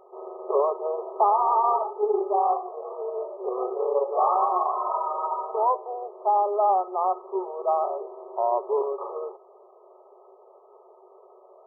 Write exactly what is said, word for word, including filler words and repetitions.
তবু খেলা না ফুরায় অবশেষে